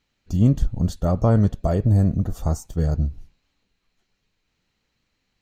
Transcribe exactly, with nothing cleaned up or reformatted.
dient und dabei mit beiden Händen gefasst werden.